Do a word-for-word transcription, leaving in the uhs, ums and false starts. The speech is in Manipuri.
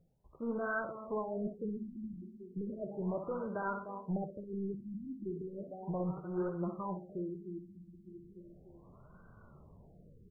ꯁꯤꯅ ꯈ꯭ꯋꯥꯏꯁꯤꯡ ꯃꯍꯥꯛꯀꯤ ꯃꯇꯨꯡꯗ ꯃꯇꯝꯒꯤ ꯃꯟꯇ꯭ꯔꯤ ꯃꯍꯥꯛꯀꯤ